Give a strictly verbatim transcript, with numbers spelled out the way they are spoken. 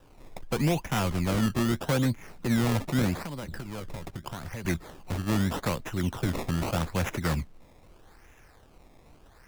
But more cowardly though, you'll be returning in the afternoon. Some of that could work out to be quite heavy as the winds start to increase from the southwest again.